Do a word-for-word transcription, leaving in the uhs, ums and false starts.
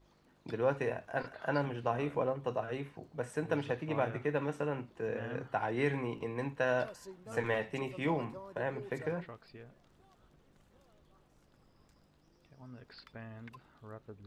دلوقتي انا انا مش ضعيف ولا انت ضعيف، بس انت مش هتيجي بعد كده مثلا ت- تعايرني ان انت سمعتني في يوم، فاهم الفكرة؟ trucks yet. Okay, I want to expand rapidly.